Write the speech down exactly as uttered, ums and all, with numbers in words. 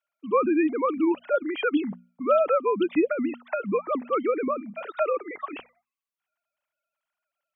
والدین ما دوست‌تر می‌شویم و روابطی عمیق‌تر با همسایانمان برقرار می‌کنیم.